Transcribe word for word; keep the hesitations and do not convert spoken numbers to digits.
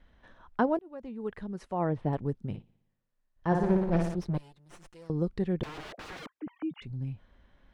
I wonder whether you would come as far as that with me." As the request was made, Missus Dale looked at her daughter beseechingly.